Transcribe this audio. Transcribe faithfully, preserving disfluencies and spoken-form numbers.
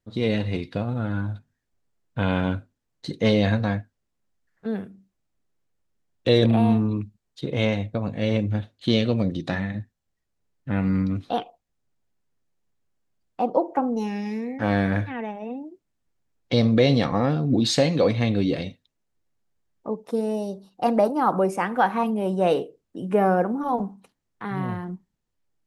Chữ E thì có à, à, chữ E hả ta? Ừ, chữ E. Em. Chữ E có bằng em ha, chữ E có bằng gì ta? Ừm, em em út trong nhà. à, Nào đấy? em bé nhỏ buổi sáng gọi hai người dậy. Ok, em bé nhỏ buổi sáng gọi hai người dậy, G đúng không? Đúng rồi. À,